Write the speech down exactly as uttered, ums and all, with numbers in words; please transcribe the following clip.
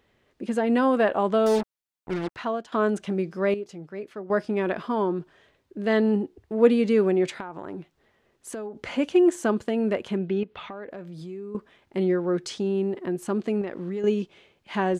Because I know that although, you know, Pelotons can be great and great for working out at home, then what do you do when you're traveling? So picking something that can be part of you and your routine and something that really has